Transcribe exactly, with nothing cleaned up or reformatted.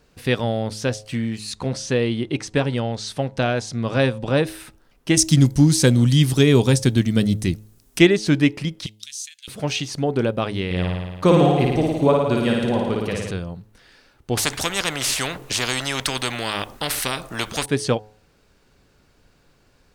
Références, astuces, conseils, expériences, fantasmes, rêves, bref. Qu'est-ce qui nous pousse à nous livrer au reste de l'humanité ? Quel est ce déclic qui précède le franchissement de la barrière ? Comment et pourquoi devient-on un podcasteur ? Pour cette première émission, j'ai réuni autour de moi, enfin, le professeur